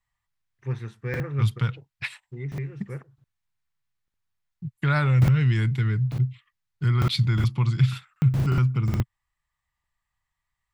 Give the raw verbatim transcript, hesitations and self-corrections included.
Pues los perros, los Los perros. perros. Sí, sí, los perros. Claro, ¿no? Evidentemente. El ochenta y dos por ciento de las personas.